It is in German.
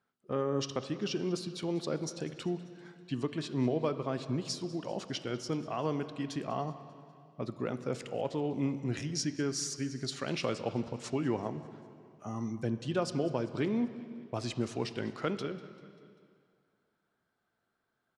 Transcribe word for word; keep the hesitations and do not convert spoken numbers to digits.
Äh, strategische Investitionen seitens Take-Two, die wirklich im Mobile-Bereich nicht so gut aufgestellt sind, aber mit G T A, also Grand Theft Auto, ein, ein riesiges, riesiges Franchise auch im Portfolio haben. Ähm, wenn die das Mobile bringen, was ich mir vorstellen könnte,